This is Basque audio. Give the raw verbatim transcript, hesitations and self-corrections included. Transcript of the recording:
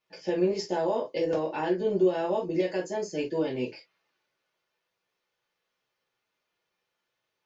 feministago edo ahaldunduago bilakatzen zaituenik.